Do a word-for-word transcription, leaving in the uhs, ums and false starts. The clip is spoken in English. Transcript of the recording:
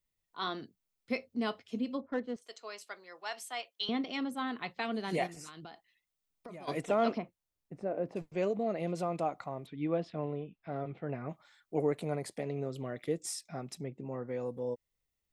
Um, now, can people purchase the toys from your website and Amazon? I found it on yes. Amazon, but yeah, both. it's on. Okay. It's a, it's available on Amazon dot com, so U S only um, for now. We're working on expanding those markets um, to make them more available